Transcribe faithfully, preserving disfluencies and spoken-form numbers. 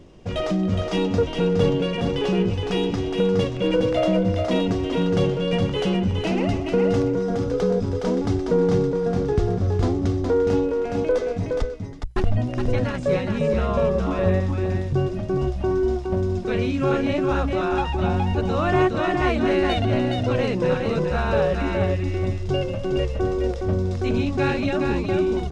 Tinga